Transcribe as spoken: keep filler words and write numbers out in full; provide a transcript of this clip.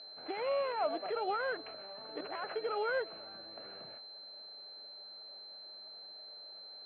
Damn, it's gonna work! It's actually gonna work!